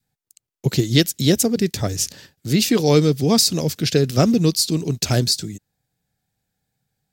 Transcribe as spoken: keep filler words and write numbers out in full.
Okay, jetzt, jetzt aber Details. Wie viele Räume, wo hast du ihn aufgestellt, wann benutzt du ihn und timest du ihn?